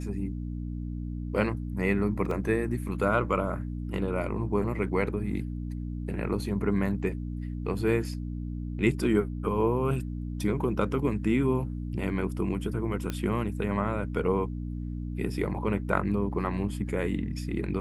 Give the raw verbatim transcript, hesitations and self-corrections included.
Eso sí. Bueno, eh, lo importante es disfrutar para generar unos buenos recuerdos y tenerlos siempre en mente. Entonces, listo, yo, yo sigo en contacto contigo. Eh, me gustó mucho esta conversación y esta llamada. Espero que sigamos conectando con la música y siguiendo